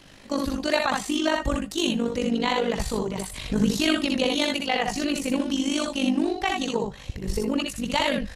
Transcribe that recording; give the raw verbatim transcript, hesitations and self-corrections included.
Constructora pasiva, ¿por qué no terminaron las obras? Nos dijeron que enviarían declaraciones en un video que nunca llegó, pero según explicaron,